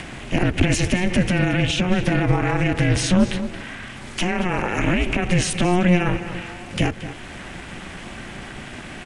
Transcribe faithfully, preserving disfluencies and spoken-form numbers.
El presidente de la Regione della Moravia del Sud, terra ricca di storia,